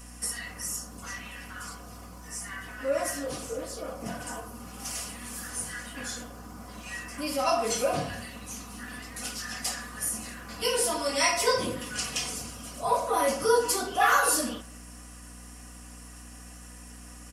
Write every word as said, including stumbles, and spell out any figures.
Where's the first one? These are all good, bro. Give me someone that killed you. Oh my god, two thousand!